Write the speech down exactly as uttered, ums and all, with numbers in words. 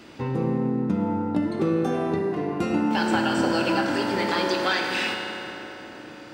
Outside also loading up, leaving the ninety bike.